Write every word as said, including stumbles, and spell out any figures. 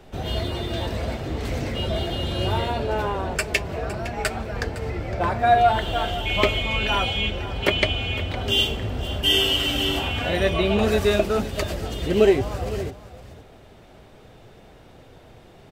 ডিমুরি দেন তো ডিমুরি